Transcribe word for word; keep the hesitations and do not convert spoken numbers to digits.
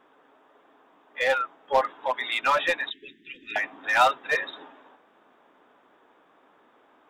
El porfobilinogen es pot trobar, entre altres,